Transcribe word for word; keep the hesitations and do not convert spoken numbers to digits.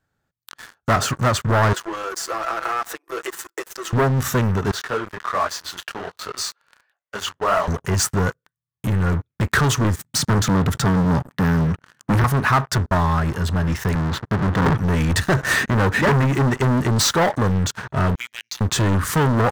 That's that's wise words. I, I think that if if there's one thing that this COVID crisis has taught us as well, is that, you know, because we've spent a lot of time locked down, we haven't had to buy as many things that we don't need. you know, yeah. in, the, in in in Scotland, uh, we went into full